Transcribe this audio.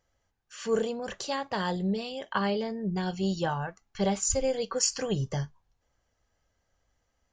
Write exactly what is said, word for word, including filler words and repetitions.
Fu rimorchiata al Mare Island Navy Yard per essere ricostruita.